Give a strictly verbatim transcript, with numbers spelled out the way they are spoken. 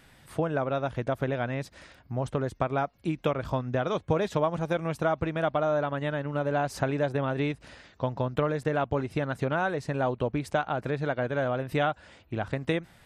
Fuenlabrada, Getafe, Leganés, Móstoles, Parla y Torrejón de Ardoz. Por eso vamos a hacer nuestra primera parada de la mañana en una de las salidas de Madrid con controles de la Policía Nacional. Es en la autopista A tres, en la carretera de Valencia, y la gente